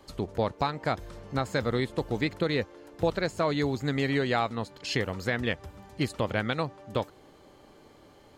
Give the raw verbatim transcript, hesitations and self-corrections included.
Port Panka na severoistoku Viktorije potresao je uznemirio javnost širom zemlje. Istovremeno, dok